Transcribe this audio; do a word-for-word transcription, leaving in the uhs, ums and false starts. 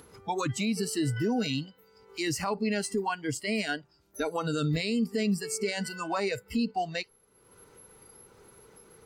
But what Jesus is doing is helping us to understand that one of the main things that stands in the way of people making